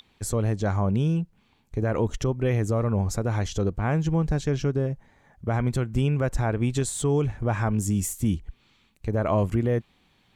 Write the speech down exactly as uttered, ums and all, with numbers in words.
صلح جهانی که در اکتبر هزار و نهصد و هشتاد و پنج منتشر شده و همینطور دین و ترویج صلح و همزیستی که در آوریل